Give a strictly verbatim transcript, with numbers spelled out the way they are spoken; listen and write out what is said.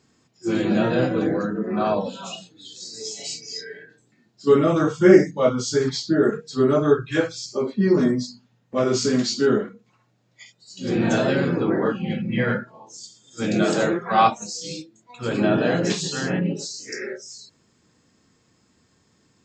To another the word of knowledge. To another faith by the same Spirit. To another gifts of healings by the same Spirit. To another the working of miracles. To another prophecy. To another discerning of spirits.